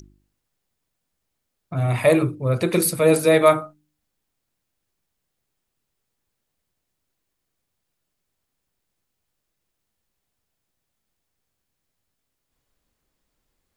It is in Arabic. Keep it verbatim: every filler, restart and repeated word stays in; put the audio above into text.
آه حلو، ورتبت السفرية ازاي بقى؟